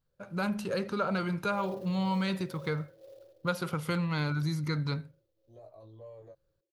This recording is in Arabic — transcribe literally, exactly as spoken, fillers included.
ده انت قالت له لا انا بنتها وماما ماتت وكده. بس في الفيلم لذيذ جدا. لا الله لا.